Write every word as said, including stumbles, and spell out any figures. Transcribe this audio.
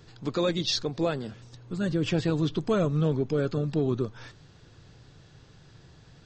в экологическом плане? Вы знаете, вот сейчас я выступаю много по этому поводу.